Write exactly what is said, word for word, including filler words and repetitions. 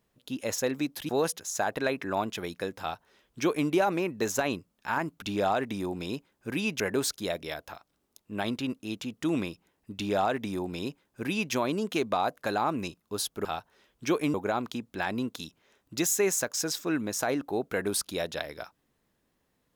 कि S L V three first satellite launch vehicle था जो इंडिया में design and D R D O में रीप्रोड्यूस किया गया था। नाइनटीन एटी टू में डी आर डी ओ में रीजॉइनिंग के बाद कलाम ने उस जो इन प्रोग्राम की प्लानिंग की जिससे सक्सेसफुल मिसाइल को प्रोड्यूस किया जाएगा।